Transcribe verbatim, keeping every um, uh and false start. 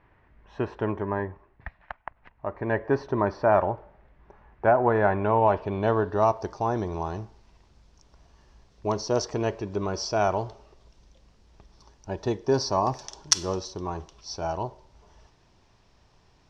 system to my, I'll connect this to my saddle. That way I know I can never drop the climbing line. Once that's connected to my saddle, I take this off, it goes to my saddle.